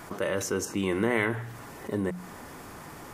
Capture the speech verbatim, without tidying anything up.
Put the S S D in there, and then